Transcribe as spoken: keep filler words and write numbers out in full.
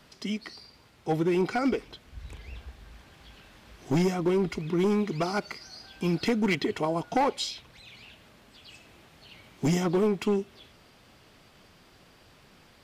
stick of the incumbent. We are going to bring back integrity to our courts. We are going to